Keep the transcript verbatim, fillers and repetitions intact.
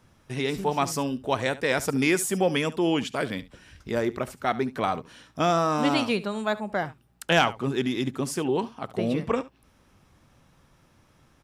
E a informação sim, sim. correta é essa nesse momento hoje, tá, gente? E aí, pra ficar bem claro. Ah, não entendi, então não vai comprar. É, ele, ele cancelou a entendi. compra.